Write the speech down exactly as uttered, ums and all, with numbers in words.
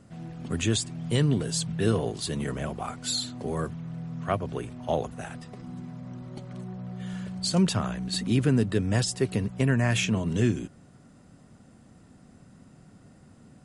or just endless bills in your mailbox, or probably all of that. Sometimes even the domestic and international news